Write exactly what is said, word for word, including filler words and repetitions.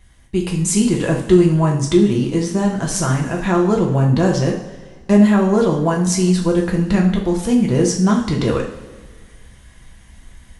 Be conceited of doing one's duty is then a sign of how little one does it, and how little one sees what a contemptible thing it is not to do it.